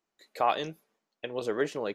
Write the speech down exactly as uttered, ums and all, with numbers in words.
cotton, and was originally